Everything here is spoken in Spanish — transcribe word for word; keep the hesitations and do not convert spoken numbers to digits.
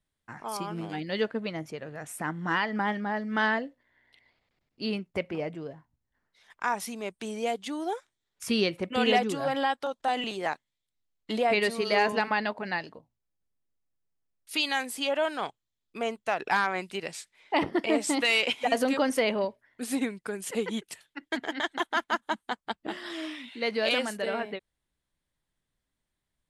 Ah, sí, Ah, me no. imagino yo que financiero, o sea, está mal, mal, mal, mal y te pide ayuda. Ah, si me pide ayuda, Sí, él te no pide le ayudo en ayuda, la totalidad. Le pero si le das la ayudo mano con algo. financiero, no. Mental. Ah, mentiras. Este, Le das es un que, consejo, sí, un consejito. le ayudas a mandar hojas Este, de...